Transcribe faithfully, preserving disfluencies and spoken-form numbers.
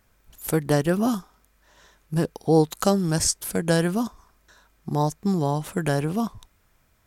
Fördärva. Med åtkan mest fördärva. Maten var fördärva.